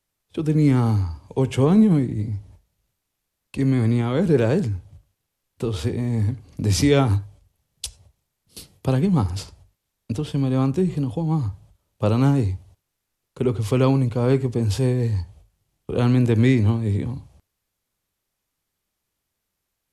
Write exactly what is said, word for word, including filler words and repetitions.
Yo tenía ocho años y quien me venía a ver era él. Entonces eh, decía, ¿para qué más? Entonces me levanté y dije, no juego más, para nadie. Creo que fue la única vez que pensé realmente en mí, ¿no? Y digo,